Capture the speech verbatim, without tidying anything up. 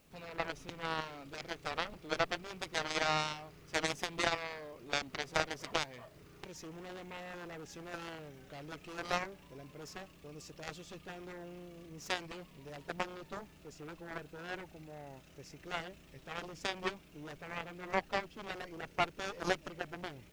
La vecina del restaurante estuviera pendiente que había, se había incendiado la empresa de reciclaje. Recibimos una llamada de la vecina de Carlos aquí del lado, de la empresa, donde se estaba suscitando un incendio de alta magnitud que sirve como vertedero, como reciclaje. Estaba el incendio y ya estaba agarrando los cauchos y la, y la parte eléctrica también.